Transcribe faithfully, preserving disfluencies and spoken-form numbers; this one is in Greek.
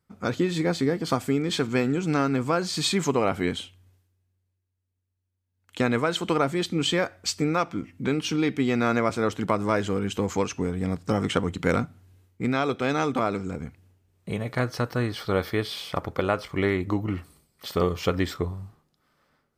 αρχίζει σιγά σιγά και σε αφήνει σε venues να ανεβάζεις εσύ φωτογραφίες. Και ανεβάζεις φωτογραφίες στην ουσία στην Apple. Δεν σου λέει πήγαινε να ανέβασε ένα στο TripAdvisor ή στο Foursquare για να το τραβήξει από εκεί πέρα. Είναι άλλο το ένα, άλλο το άλλο δηλαδή. Είναι κάτι σαν τις φωτογραφίες από πελάτες που λέει Google στο, στο αντίστοιχο